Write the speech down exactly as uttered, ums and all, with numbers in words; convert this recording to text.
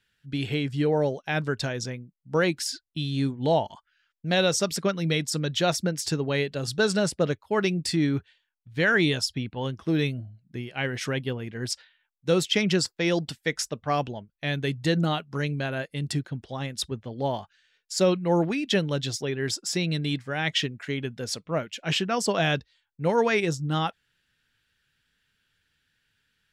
behavioral advertising breaks E U law. Meta subsequently made some adjustments to the way it does business, but according to various people, including the Irish regulators, those changes failed to fix the problem, and they did not bring Meta into compliance with the law. So Norwegian legislators, seeing a need for action, created this approach. I should also add, Norway is not